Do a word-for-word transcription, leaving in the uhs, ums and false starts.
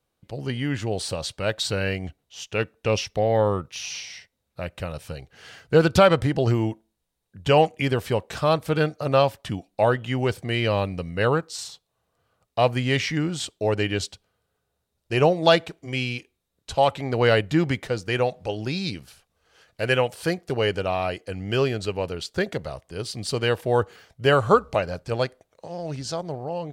the usual suspects saying, stick to sports, that kind of thing. They're the type of people who don't either feel confident enough to argue with me on the merits of the issues, or they just, they don't like me talking the way I do because they don't believe and they don't think the way that I and millions of others think about this. And so therefore they're hurt by that. They're like, oh, he's on the wrong